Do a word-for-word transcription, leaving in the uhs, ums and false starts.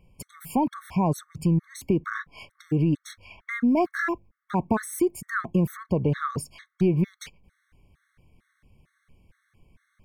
fond house in state, they reach. Met Papa sits down in front of the house, they reach.